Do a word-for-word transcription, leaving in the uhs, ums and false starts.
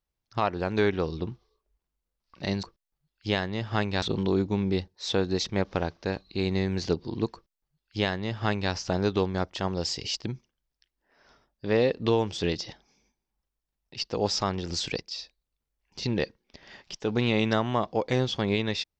Harbiden de öyle oldum. En yani hangi hastanede uygun bir sözleşme yaparak da yayın evimizde bulduk. Yani hangi hastanede doğum yapacağımı da seçtim. Ve doğum süreci. İşte o sancılı süreç. Şimdi kitabın yayınlanma, o en son yayın